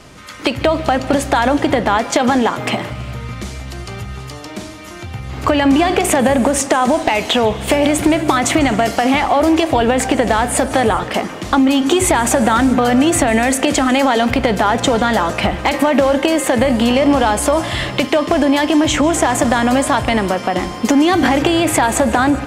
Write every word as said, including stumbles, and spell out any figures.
TikTok पर पुरस्कारों की तादाद चौवन लाख है। कोलंबिया के सदर गुस्टावो पेट्रो फहरिस्त में पांचवें नंबर पर हैं और उनके फॉलोअर्स की तादाद सत्तर लाख है। अमरीकी सियासतदान बर्नी सैंडर्स के चाहने वालों की तादाद चौदह लाख है। एक्वाडोर के सदर गिलेर्मो लासो टिकटॉक पर दुनिया के मशहूर सियासतदानों में सातवें नंबर पर हैं। दुनिया भर के ये सियासतदान